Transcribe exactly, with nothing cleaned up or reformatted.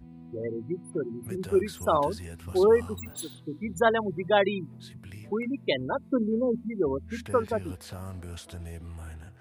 गॅरेजीत servicing करीत सावन पळय कशी चकचकीत जाल्या म्हजी गाडी. पयलीं केन्नाच चल्ली ना इतली वेवस्थीत चलता ती.